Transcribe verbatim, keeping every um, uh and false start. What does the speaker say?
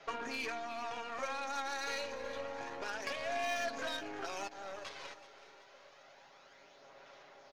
I'll be alright. My head's up.